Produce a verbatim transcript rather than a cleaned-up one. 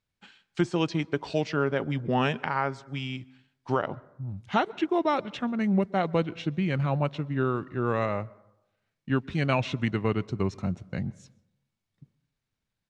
facilitate the culture that we want as we grow. How did you go about determining what that budget should be and how much of your your uh, your P and L should be devoted to those kinds of things?